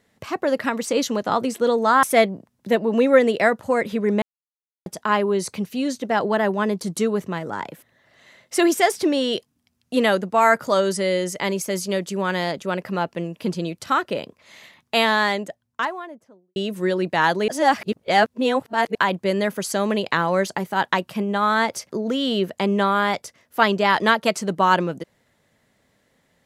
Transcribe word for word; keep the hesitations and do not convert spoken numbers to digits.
pepper the conversation with all these little lies. He said that when we were in the airport, he remembered that I was confused about what I wanted to do with my life. So he says to me, you know, the bar closes, and he says, you know, do you want to do you want to come up and continue talking? And I wanted to leave really badly. I'd been there for so many hours. I thought, I cannot leave and not find out, not get to the bottom of this.